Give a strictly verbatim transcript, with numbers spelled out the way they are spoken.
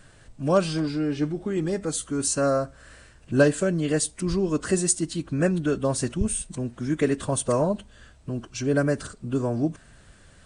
Moi, je, je, j'ai beaucoup aimé parce que ça, l'iPhone, il reste toujours très esthétique, même de, dans ses touches. Donc, vu qu'elle est transparente, donc je vais la mettre devant vous.